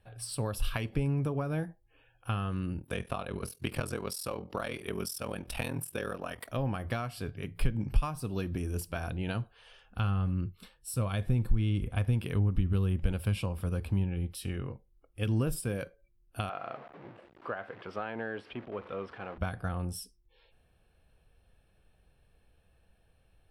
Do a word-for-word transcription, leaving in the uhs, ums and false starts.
source hyping the weather. Um, they thought it was because it was so bright, it was so intense. They were like, oh my gosh, it, it couldn't possibly be this bad, you know? Um, so I think we, I think it would be really beneficial for the community to elicit uh, graphic designers, people with those kind of backgrounds